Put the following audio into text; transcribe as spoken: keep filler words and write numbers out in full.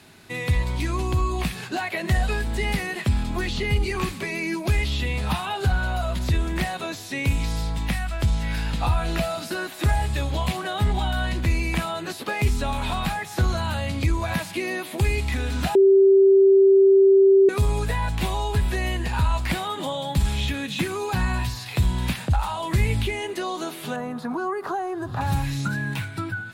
You like I never did, wishing you'd be, wishing our love to never cease. Our love's a thread that won't unwind, beyond the space our hearts align. You ask if we could love you, that pull within, I'll come home. Should you ask, I'll rekindle the flames and we'll reclaim the past.